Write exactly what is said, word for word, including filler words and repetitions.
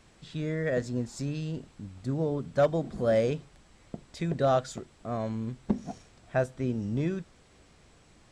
here, as you can see, dual double play. Two Docks um has the new